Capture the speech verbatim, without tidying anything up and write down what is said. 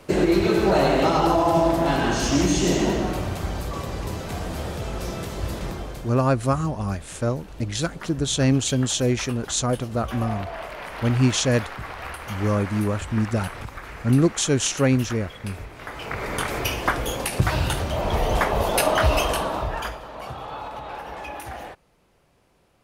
Big play, 大龙 and Xu Xin. Well, I vow I felt exactly the same sensation at sight of that man when he said, "Why do you ask me that?" and looked so strangely at me.